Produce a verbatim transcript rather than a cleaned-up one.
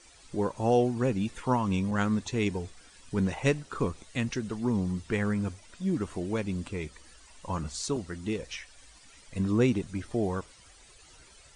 were already thronging round the table when the head cook entered the room bearing a beautiful wedding cake on a silver dish, and laid it before